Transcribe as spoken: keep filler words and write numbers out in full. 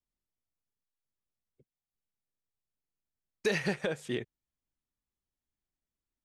Vielen